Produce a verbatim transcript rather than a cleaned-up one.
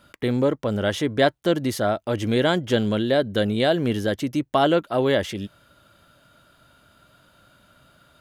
सप्टेंबर पंदराशें ब्यात्तर दिसा अजमेरांत जल्मल्ल्या दनियाल मिर्झाची ती पालक आवय आशिल्ली.